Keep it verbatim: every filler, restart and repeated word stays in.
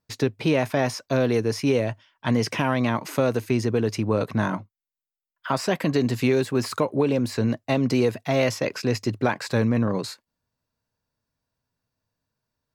to P F S earlier this year and is carrying out further feasibility work now. Our second interview is with Scott Williamson, M D of A S X-listed Blackstone Minerals.